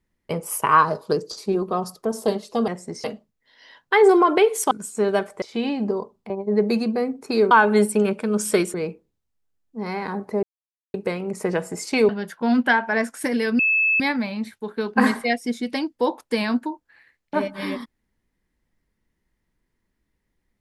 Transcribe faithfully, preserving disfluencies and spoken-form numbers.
pensar, refletir, eu gosto bastante também de assistir. Mas uma bem só que você deve ter tido é The Big Bang Theory. A vizinha que eu não sei se né, a teoria do Big Bang, você já assistiu? Eu vou te contar, parece que você leu minha mente, porque eu comecei a assistir tem pouco tempo. É,